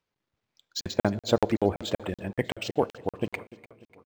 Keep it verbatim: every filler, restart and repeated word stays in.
Since then, several people have stepped in and picked up support for Fink.